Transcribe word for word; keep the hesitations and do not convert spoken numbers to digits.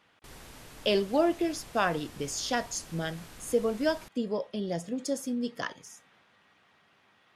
El Workers' Party de Shachtman se volvió activo en las luchas sindicales.